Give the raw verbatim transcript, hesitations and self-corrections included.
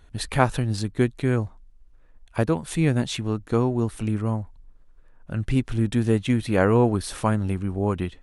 Miss Catherine is a good girl. I don't fear that she will go wilfully wrong, and people who do their duty are always finally rewarded.